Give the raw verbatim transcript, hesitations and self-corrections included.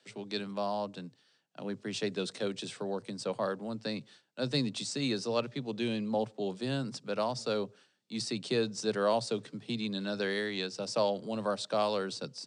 will get involved, and uh, we appreciate those coaches for working so hard. One thing, another thing that you see is a lot of people doing multiple events, but also you see kids that are also competing in other areas. I saw one of our scholars that's